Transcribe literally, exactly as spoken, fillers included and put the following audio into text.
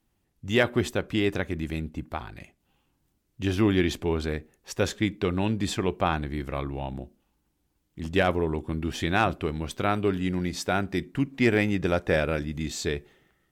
di a questa pietra che diventi pane. Gesù gli rispose: sta scritto, non di solo pane vivrà l'uomo. Il diavolo lo condusse in alto e mostrandogli in un istante tutti i regni della terra, gli disse: